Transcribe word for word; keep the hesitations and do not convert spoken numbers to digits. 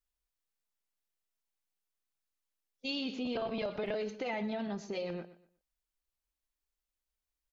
Sí, sí, obvio, pero este año no sé.